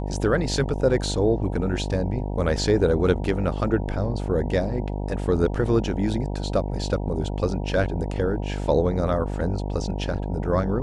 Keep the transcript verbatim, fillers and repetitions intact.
Is there any sympathetic soul who can understand me when I say that I would have given a hundred pounds for a gag and for the privilege of using it to stop my stepmother's pleasant chat in the carriage following on our friend's pleasant chat in the drawing room?